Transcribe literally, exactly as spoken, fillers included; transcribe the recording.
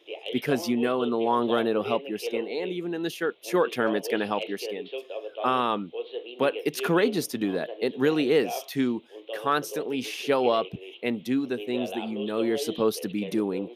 because you know in the long run it'll help your skin, and even in the short short term it's going to help your skin. Um, but it's courageous to do that. It really is, to constantly show up and do the things that you know you're supposed to be doing,